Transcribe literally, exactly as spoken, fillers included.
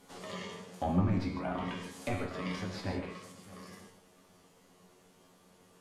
On the mating ground, everything is at stake.